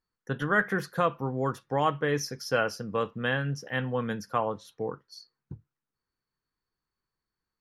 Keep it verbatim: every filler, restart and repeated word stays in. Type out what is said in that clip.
The Directors' Cup rewards broad-based success in both men's and women's college sports.